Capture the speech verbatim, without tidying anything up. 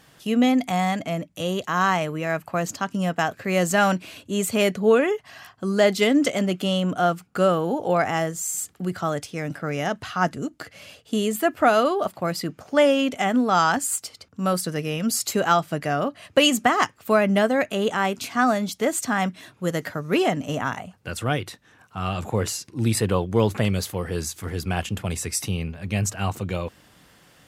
Human and an A I. We are, of course, talking about Korea's own Lee Se-dol, legend in the game of Go, or as we call it here in Korea, Baduk. He's the pro, of course, who played and lost most of the games to AlphaGo. But he's back for another A I challenge, this time with a Korean A I. That's right. Uh, of course, Lee Se-dol, world famous for his for his match in twenty sixteen against AlphaGo.